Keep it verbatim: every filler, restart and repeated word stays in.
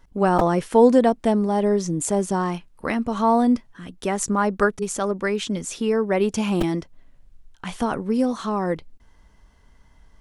Well, I folded up them letters and says I, Grandpa Holland, I guess my birthday celebration is here ready to hand. I thought real hard.